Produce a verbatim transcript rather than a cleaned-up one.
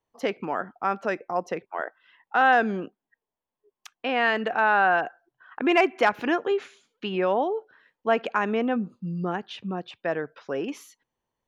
take more. I'll take I'll take more. Um, and uh, I mean, I definitely feel like I'm in a much, much better place